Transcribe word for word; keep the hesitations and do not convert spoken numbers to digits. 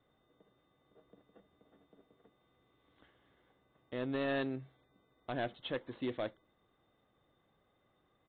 And then I have to check to see if I